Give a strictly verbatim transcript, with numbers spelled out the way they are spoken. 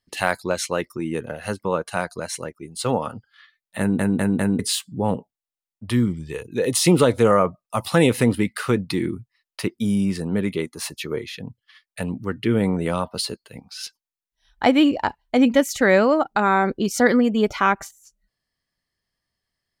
attack less likely, a Hezbollah attack less likely, and so on. And and and, and it won't do this. It seems like there are, are plenty of things we could do to ease and mitigate the situation, and we're doing the opposite things. I think I think that's true. Um, certainly, the attacks